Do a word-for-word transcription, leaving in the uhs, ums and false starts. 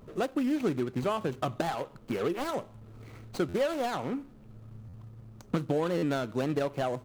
like we usually do with these authors, about Gary Allen. So Gary Allen was born in uh, Glendale, California.